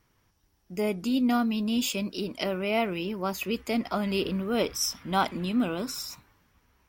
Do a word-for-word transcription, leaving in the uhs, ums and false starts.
The denomination in Ariary was written only in words, not numerals.